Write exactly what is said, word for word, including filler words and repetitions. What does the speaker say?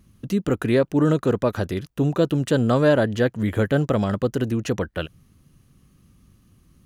ती प्रक्रिया पूर्ण करपाखातीर तुमकां तुमच्या नव्या राज्याक विघटन प्रमाणपत्र दिवचें पडटलें.